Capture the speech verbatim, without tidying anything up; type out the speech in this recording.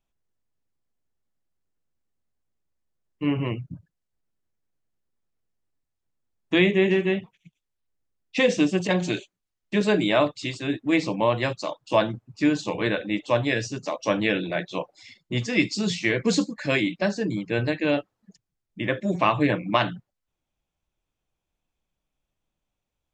嗯哼，对对对对，确实是这样子。就是你要，其实为什么要找专，就是所谓的你专业的是找专业的人来做，你自己自学不是不可以，但是你的那个你的步伐会很慢。